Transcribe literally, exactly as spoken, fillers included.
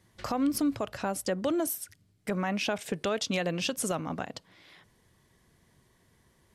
Kommen zum Podcast der Bundesgemeinschaft für Deutsch-Niederländische Zusammenarbeit.